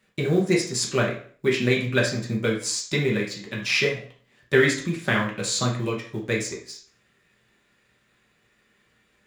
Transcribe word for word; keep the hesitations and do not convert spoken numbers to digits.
In all this display, which Lady Blessington both stimulated and shared, there is to be found a psychological basis.